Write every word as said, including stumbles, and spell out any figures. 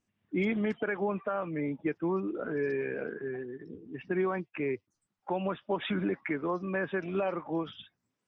Y mi pregunta, mi inquietud eh, eh, estriba en que cómo es posible que dos meses largos